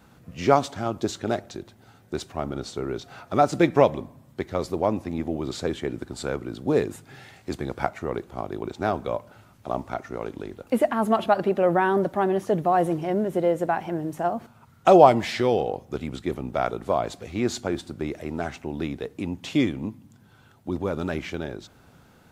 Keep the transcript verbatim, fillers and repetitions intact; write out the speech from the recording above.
just how disconnected this Prime Minister is. And that's a big problem, because the one thing you've always associated the Conservatives with is being a patriotic party. Well, it's now got an unpatriotic leader. Is it as much about the people around the Prime Minister advising him as it is about him himself? Oh, I'm sure that he was given bad advice, but he is supposed to be a national leader in tune with where the nation is.